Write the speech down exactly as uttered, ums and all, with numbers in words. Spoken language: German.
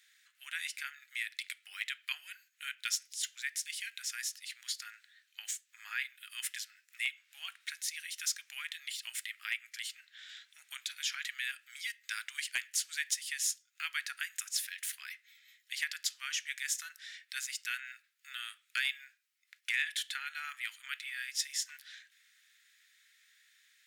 Oder ich kann mir die Gebäude bauen, das zusätzliche, das heißt, ich muss dann auf mein, auf diesem Nebenboard platziere ich das Gebäude, nicht auf dem eigentlichen, und schalte mir, mir dadurch ein zusätzliches Arbeitereinsatzfeld frei. Ich hatte zum Beispiel gestern, dass ich dann ne, ein Geldtaler, wie auch immer die da jetzt hießen,